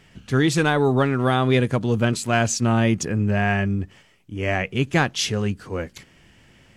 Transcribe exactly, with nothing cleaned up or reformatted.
Teresa and I were running around. We had a couple events last night, and then, yeah, it got chilly quick.